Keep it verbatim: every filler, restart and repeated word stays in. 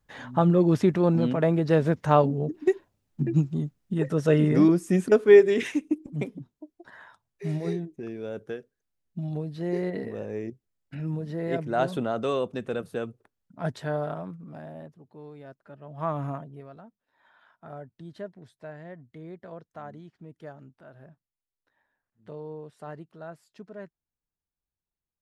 हम लोग उसी टोन में हम्म। पढ़ेंगे जैसे था वो। ये तो सही है। दूसरी सफेदी। मुझ, सही बात है मुझे भाई। मुझे एक अब। लास्ट सुना दो अपनी तरफ से अब। अच्छा, मैं तुमको याद कर रहा हूँ। हाँ हाँ, ये वाला। अ, टीचर पूछता है डेट और तारीख में क्या अंतर है। तो सारी क्लास चुप रह